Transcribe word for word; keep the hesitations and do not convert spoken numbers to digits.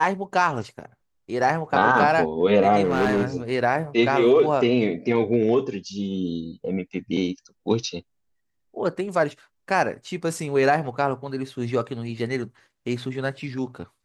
Erasmo Carlos, cara. Erasmo Carlos, o Ah, cara pô, o é Erasmo, demais, beleza. mano. Erasmo Teve, Carlos, o- porra. tem, tem algum outro de M P B aí que tu curte? Pô, tem vários. Cara, tipo assim, o Erasmo Carlos, quando ele surgiu aqui no Rio de Janeiro, ele surgiu na Tijuca.